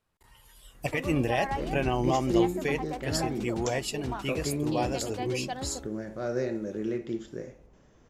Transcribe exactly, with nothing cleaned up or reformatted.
Aquest indret pren el nom del fet que s'hi atribueixen antigues trobades de bruixes.